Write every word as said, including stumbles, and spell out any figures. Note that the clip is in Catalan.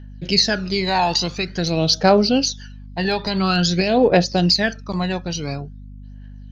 Qui sap lligar els efectes a les causes, allò que no es veu és tan cert com allò que es veu.